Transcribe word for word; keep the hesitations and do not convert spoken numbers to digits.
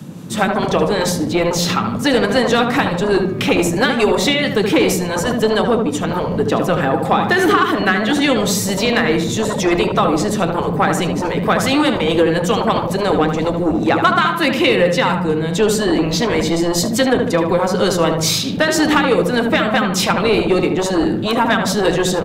传统矫正的时间长，这个呢真的就要看就是 case。那有些的 case 呢是真的会比传统的矫正还要快，但是它很难就是用时间来就是决定到底是传统的快是你是美快，是因为每一个人的状况真的完全都不一样。那大家最 care 的价格呢，就是隐适美其实是真的比较贵，它是二十万起，但是它有真的非常非常强烈的优点，就是一它非常适合就是